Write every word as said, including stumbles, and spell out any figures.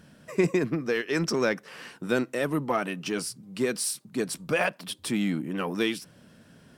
in their intellect, then everybody just gets gets bad to you. You know, they